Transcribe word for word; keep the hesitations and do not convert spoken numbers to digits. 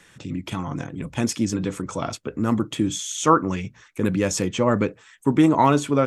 team, you count on that. You know, Penske's in a different class, but number two is certainly going to be S H R. But if we're being honest with